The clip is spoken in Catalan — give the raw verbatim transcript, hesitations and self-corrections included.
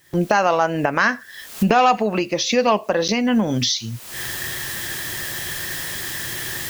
comptada l'endemà de la publicació del present anunci.